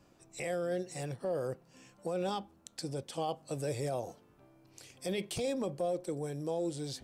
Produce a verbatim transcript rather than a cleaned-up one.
Aaron and Hur went up to the top of the hill. And it came about that when Moses